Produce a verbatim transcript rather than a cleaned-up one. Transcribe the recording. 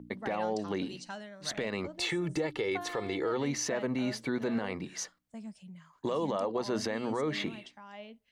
McDowell-Lee, spanning right. two decades from the early seventies through the nineties. Like, okay, no. Lola was a Zen Roshi,